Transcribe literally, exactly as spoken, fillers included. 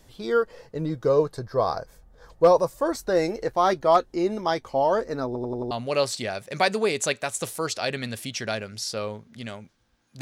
here and you go to drive. Well, the first thing, if I got in my car in a... Um, what else do you have? And by the way, it's like, that's the first item in the featured items. So, you know,